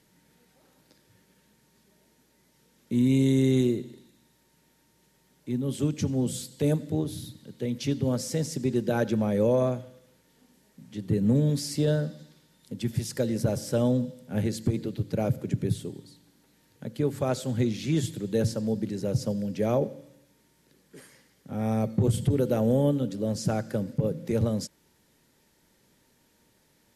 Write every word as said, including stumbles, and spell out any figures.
E, e nos últimos tempos tem tido uma sensibilidade maior de denúncia, de fiscalização a respeito do tráfico de pessoas. Aqui eu faço um registro dessa mobilização mundial, a postura da ONU de lançar a campanha, ter lançado